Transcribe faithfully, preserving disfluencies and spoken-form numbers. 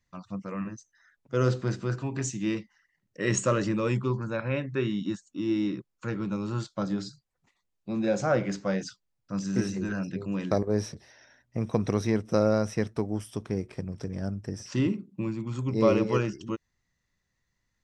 a los pantalones, pero después pues como que sigue estableciendo vínculos con esa gente y, y, y frecuentando esos espacios donde ya sabe que es para eso. Entonces Sí, es sí, interesante sí. como él, Tal vez encontró cierta, cierto gusto que, que no tenía antes. sí, como es un gusto culpable Y por el, por